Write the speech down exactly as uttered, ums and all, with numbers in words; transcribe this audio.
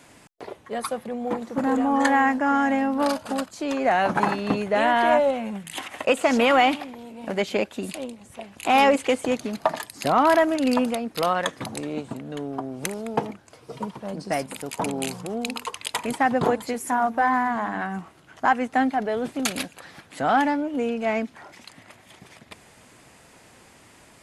Já sofri muito por, por amor, amor, agora eu vou curtir a vida. Esse é meu, é? Eu deixei aqui. Sim, é, eu esqueci aqui. Senhora me liga, implora que beijo de novo. Me pede, pede socorro. Quem sabe eu vou te salvar. Lava estão de cabelos fininhos. Senhora me liga, implora.